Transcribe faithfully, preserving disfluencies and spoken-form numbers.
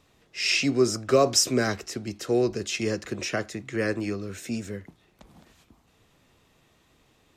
She was gobsmacked to be told that she had contracted glandular fever.